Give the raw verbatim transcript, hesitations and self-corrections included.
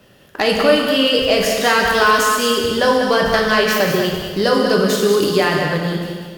ꯑꯩꯈꯣꯏꯒꯤ ꯑꯦꯛꯁꯇ꯭ꯔꯥ ꯀ꯭ꯂꯥꯁꯁꯤ ꯂꯧꯕ ꯇꯉꯥꯏ ꯐꯗꯦ, ꯂꯧꯗꯕꯁꯨ ꯌꯥꯗꯕꯅꯤ꯫